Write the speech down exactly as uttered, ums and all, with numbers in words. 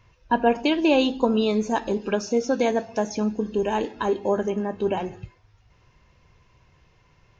A partir de ahí comienza el proceso de adaptación cultural al orden natural.